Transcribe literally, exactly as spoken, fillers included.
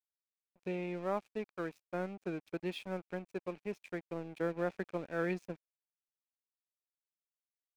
They roughly correspond to the traditional principal historical and geographical areas of